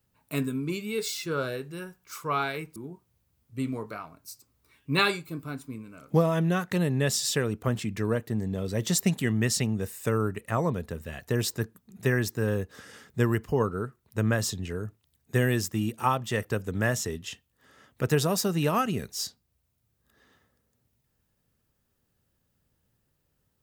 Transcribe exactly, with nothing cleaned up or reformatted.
And the media should try to be more balanced. Now you can punch me in the nose. Well, I'm not going to necessarily punch you direct in the nose. I just think you're missing the third element of that. There's the there's the the reporter, the messenger. There is the object of the message, but there's also the audience.